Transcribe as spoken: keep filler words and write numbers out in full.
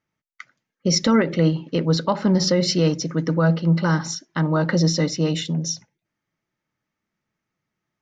Historically, it was often associated with the working class and workers' associations.